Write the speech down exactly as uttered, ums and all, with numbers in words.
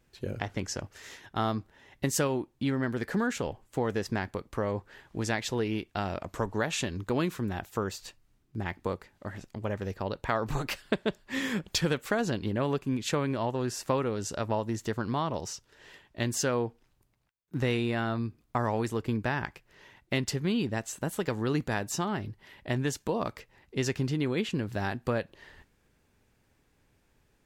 Yeah, I think so. Um, and so you remember the commercial for this MacBook Pro was actually uh, a progression going from that first MacBook or whatever they called it, PowerBook, to the present, you know, looking, showing all those photos of all these different models. And so they um, are always looking back. And to me, that's that's like a really bad sign. And this book is a continuation of that, but